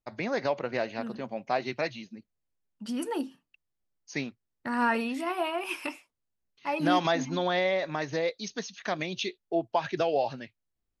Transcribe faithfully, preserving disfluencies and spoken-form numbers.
Tá bem legal pra viajar, que eu Hum. tenho vontade de ir pra Disney. Disney? Sim. Aí já é. A Não, elite, mas né? não é, mas é especificamente o parque da Warner.